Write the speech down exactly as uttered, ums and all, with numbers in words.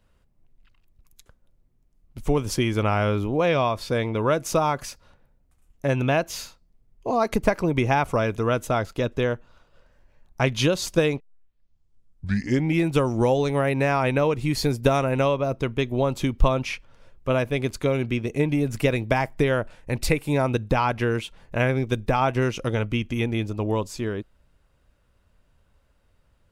Before the season, I was way off saying the Red Sox and the Mets. Well, I could technically be half right if the Red Sox get there. I just think the Indians are rolling right now. I know what Houston's done. I know about their big one two punch, but I think it's going to be the Indians getting back there and taking on the Dodgers, and I think the Dodgers are going to beat the Indians in the World Series.